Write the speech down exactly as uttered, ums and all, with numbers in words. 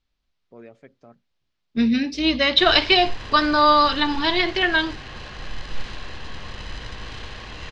podía afectar. Ujú, sí, de hecho, es que cuando las mujeres entrenan,